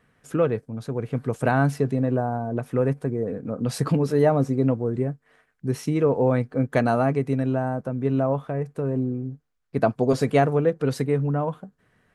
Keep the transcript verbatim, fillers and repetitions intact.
flores. No sé, por ejemplo, Francia tiene la, la flor esta que no, no sé cómo se llama, así que no podría decir. O, o en, en Canadá que tienen la, también la hoja esto del, que tampoco sé qué árbol es, pero sé que es una hoja.